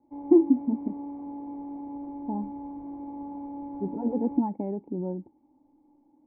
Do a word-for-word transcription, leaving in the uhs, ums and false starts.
صح. بتقول بتسمع كايروكي برضه.